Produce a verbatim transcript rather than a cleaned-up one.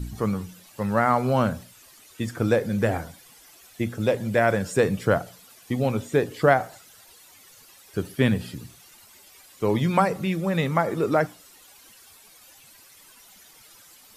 from the from round one, he's collecting data. He's collecting data and setting traps. He want to set traps to finish you. So you might be winning. It might look like